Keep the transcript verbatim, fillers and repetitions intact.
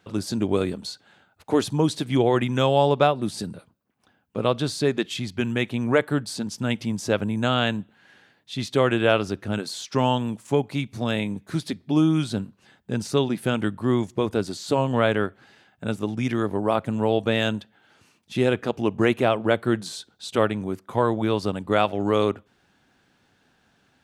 Lucinda Williams. Of course, most of you already know all about Lucinda, but I'll just say that she's been making records since nineteen seventy-nine. She started out as a kind of strong folky playing acoustic blues and then slowly found her groove both as a songwriter and as the leader of a rock and roll band. She had a couple of breakout records, starting with Car Wheels on a Gravel Road.